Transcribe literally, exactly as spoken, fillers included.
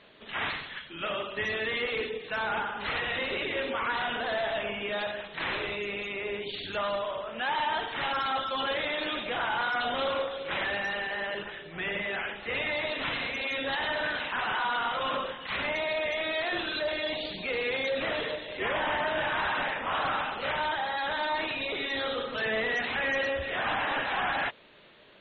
لو تريد تعلم عليا شلون اصبر القلب معتني للحرب كل شقيل يا العمر لا يطيح